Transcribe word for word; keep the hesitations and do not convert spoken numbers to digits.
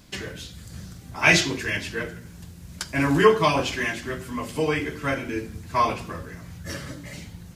transcripts, a high school transcript, and a real college transcript from a fully accredited college program.